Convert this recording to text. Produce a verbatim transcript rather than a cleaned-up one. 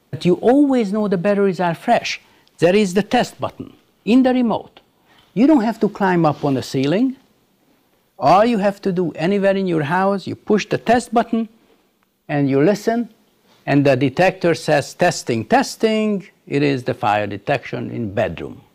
But you always know the batteries are fresh. There is the test button in the remote. You don't have to climb up on the ceiling. All you have to do anywhere in your house, you push the test button and you listen, and the detector says testing, testing. It is the fire detection in bedroom.